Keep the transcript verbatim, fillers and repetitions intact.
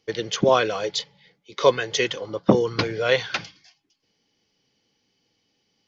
within Twilight, he commented on the porn movie.